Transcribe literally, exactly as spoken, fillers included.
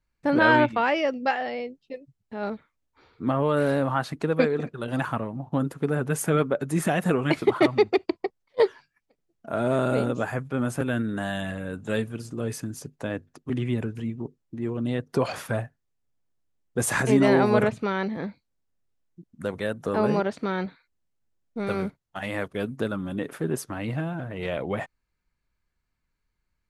انا قوي. هعرف اعيط بقى يعني كده. اه. ما هو عشان كده بقى يقول لك الاغاني حرام، هو انتوا كده ده السبب بقى، دي ساعتها الاغنيه بتبقى حرام. أه ماشي. بحب مثلا درايفرز لايسنس بتاعت اوليفيا رودريجو، دي اغنيه تحفه بس ايه ده؟ حزينه انا اول مره اوفر. اسمع عنها. ده بجد اول والله. مره اسمع عنها. طب امم. اسمعيها بجد لما نقفل، اسمعيها هي